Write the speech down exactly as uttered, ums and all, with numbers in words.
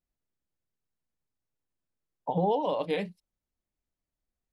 哦，OK，